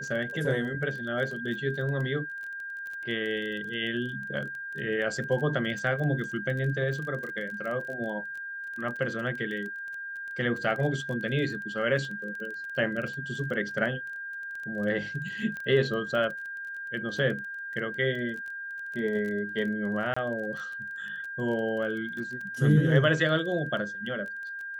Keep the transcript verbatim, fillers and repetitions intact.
¿Sabes qué? También me impresionaba eso. De hecho, yo tengo un amigo que él eh, hace poco también estaba como que full pendiente de eso, pero porque había entrado como una persona que le, que le gustaba como que su contenido y se puso a ver eso. Entonces, también me resultó súper extraño, como de eso, o sea, eh, no sé, creo que, que, que mi mamá o, o el- no sé, me Sí, parecía algo como para señoras.